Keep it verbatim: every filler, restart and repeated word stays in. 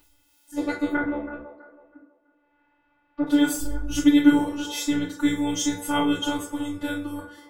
są takie warunki. Natomiast, żeby nie było, że ciśniemy tylko i wyłącznie cały czas po Nintendo